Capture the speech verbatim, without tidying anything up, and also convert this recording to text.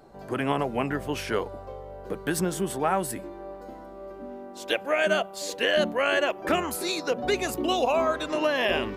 putting on a wonderful show. But business was lousy. Step right up, step right up. Come see the biggest blowhard in the land.